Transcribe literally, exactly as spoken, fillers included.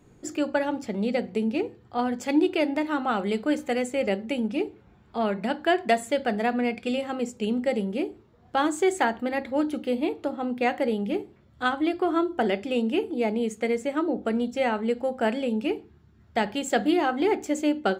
इसके ऊपर हम छन्नी रख देंगे और छन्नी के अंदर हम आंवले को इस तरह से रख देंगे और ढककर दस से पंद्रह मिनट के लिए हम स्टीम करेंगे। पाँच से सात मिनट हो चुके हैं तो हम क्या करेंगे, आंवले को हम पलट लेंगे, यानी इस तरह से हम ऊपर नीचे आंवले को कर लेंगे ताकि सभी आंवले अच्छे से पक